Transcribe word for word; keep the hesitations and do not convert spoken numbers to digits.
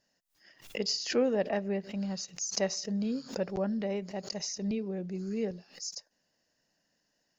It's true that everything has its destiny, but one day that destiny will be realized.